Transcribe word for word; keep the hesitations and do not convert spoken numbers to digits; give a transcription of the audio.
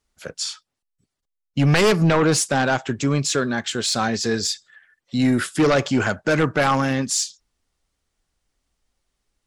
benefits. You may have noticed that after doing certain exercises, you feel like you have better balance,